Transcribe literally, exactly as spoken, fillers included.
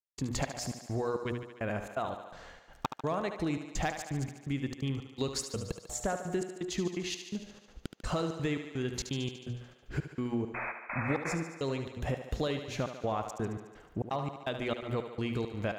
Texans were with the N F L. Ironically, Texans can be the team who looks the best out of this situation because they were the team who wasn't willing to pay, play Deshaun Watson while he had the ongoing legal investigation